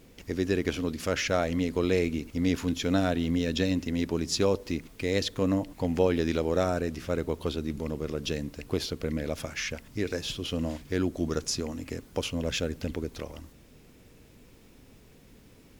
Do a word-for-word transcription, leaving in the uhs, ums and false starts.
e vedere che sono di fascia i miei colleghi, i miei funzionari, i miei agenti, i miei poliziotti che escono con voglia di lavorare, di fare qualcosa di buono per la gente. Questo per me è la fascia. Il resto sono elucubrazioni che possono lasciare il tempo che trovano.